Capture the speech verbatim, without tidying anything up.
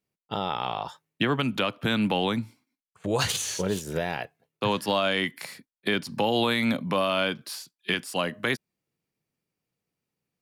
Ah. You ever been duck pin bowling? What? What is that? So it's like, it's bowling, but it's like basically